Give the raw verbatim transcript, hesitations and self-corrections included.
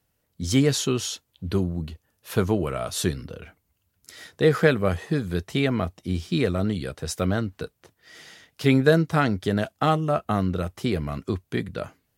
Jesus dog för våra synder. Det är själva huvudtemat i hela Nya testamentet. Kring den tanken är alla andra teman uppbyggda.